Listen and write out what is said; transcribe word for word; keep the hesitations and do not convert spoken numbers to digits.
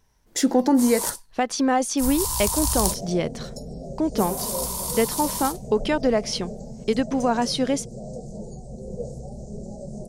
Je suis contente d'y être. Fatima Assioui est contente d'y être. Contente d'être enfin au cœur de l'action et de pouvoir assurer